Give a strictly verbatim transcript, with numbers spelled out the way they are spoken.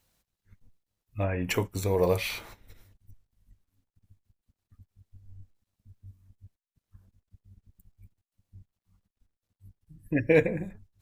Ay çok güzel oralar.